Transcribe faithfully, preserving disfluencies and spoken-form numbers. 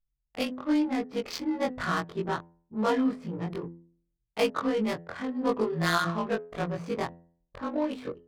ꯑꯩꯈꯣꯏꯅ ꯆꯦꯛꯁꯤꯟꯅ ꯊꯥꯈꯤꯕ ꯃꯔꯨꯁꯤꯡ ꯑꯗꯨ ꯑꯩꯈꯣꯏꯅ ꯈꯟꯕꯒꯨꯝꯅ ꯍꯧꯔꯛꯇ꯭ꯔꯕꯁꯤꯗ ꯊꯃꯣꯏ ꯁꯣꯛꯏ꯫